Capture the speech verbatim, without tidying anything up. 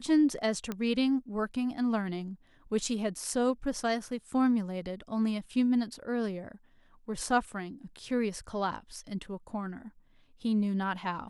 Instructions as to reading, working, and learning, which he had so precisely formulated only a few minutes earlier, were suffering a curious collapse into a corner, he knew not how.